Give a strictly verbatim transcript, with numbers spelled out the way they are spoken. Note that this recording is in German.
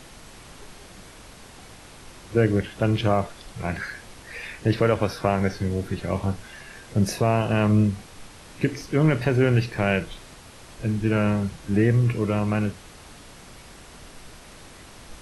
Sehr gut, dann scharf. Nein. Ich wollte auch was fragen, deswegen rufe ich auch an. Und zwar, ähm, gibt es irgendeine Persönlichkeit, entweder lebend oder meine